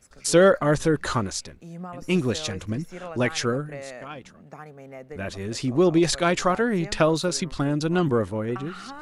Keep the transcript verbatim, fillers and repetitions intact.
Sir Arthur Coniston, an English gentleman, lecturer and sky trotter. That is, he will be a sky trotter. He tells us he plans a number of voyages.